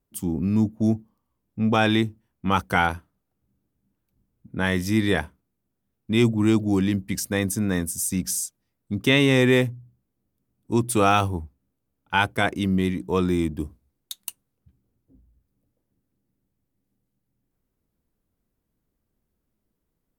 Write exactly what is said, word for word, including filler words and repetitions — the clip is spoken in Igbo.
otu nnukwu mgbali maka Naịjirịa n'egwuregwu Olympics nineteen ninety-six nke nyere otu ahụ aka imeri ọlaedo.